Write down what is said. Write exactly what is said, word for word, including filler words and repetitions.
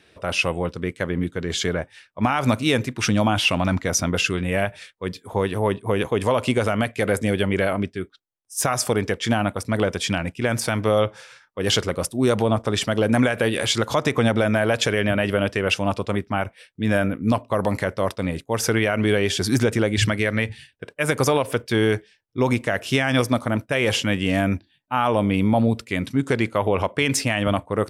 hatással volt a bé ká vé működésére. A MÁV-nak ilyen típusú nyomással ma nem kell szembesülnie, hogy, hogy, hogy, hogy, hogy valaki igazán megkérdezni, hogy amire, amit ők száz forintért csinálnak, azt meg lehet csinálni kilencvenből, vagy esetleg azt újabb vonattal is meg lehet. Nem lehet, esetleg hatékonyabb lenne lecserélni a negyvenöt éves vonatot, amit már minden nap karban kell tartani egy korszerű járműre, és ez üzletileg is megérni. Tehát ezek az alapvető logikák hiányoznak, hanem teljesen egy ilyen állami mamutként működik, ahol ha pénzhiány van, akkor